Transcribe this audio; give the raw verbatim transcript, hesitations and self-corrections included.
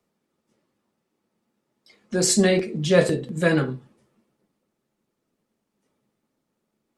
The snake jetted venom.